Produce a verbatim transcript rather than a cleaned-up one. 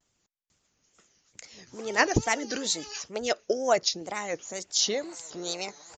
мне надо с вами дружить мне очень нравится чем с ними